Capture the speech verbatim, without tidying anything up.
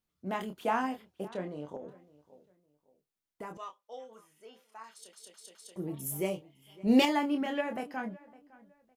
Marie-Pierre est un héros. D'avoir osé faire ce que je lui disais. Mélanie Miller avec un